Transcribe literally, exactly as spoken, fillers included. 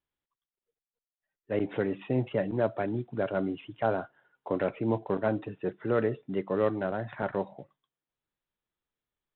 La inflorescencia en una panícula ramificada con racimos colgantes de flores de color naranja rojo.